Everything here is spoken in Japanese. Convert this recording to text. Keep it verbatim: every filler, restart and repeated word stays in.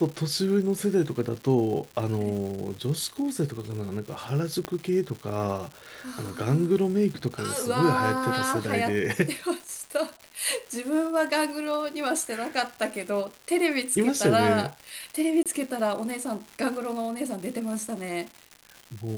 と年上の世代とかだと、あはい。の、女子高生とかかな、なんか原宿系とか、あの、ガングあロメイクとかがあ、うすごい流行ってた世わ、流行っ代で、てました。自分はガングロにはしてなかったけど、テレビついけましたよね。たらテレビつけたらお姉さんガングロのお姉さん出てましたね。